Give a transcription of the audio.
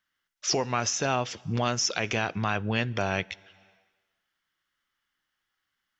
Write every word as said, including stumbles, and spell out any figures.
for myself once I got my wind back.